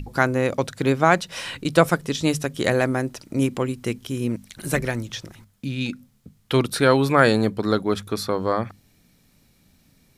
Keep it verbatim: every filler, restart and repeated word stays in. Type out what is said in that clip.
Bałkany odkrywać i to faktycznie jest taki element jej polityki zagranicznej. I Turcja uznaje niepodległość Kosowa.